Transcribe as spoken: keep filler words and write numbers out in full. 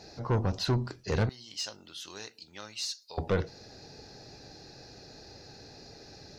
batzuk erabili izan duzue inoiz oper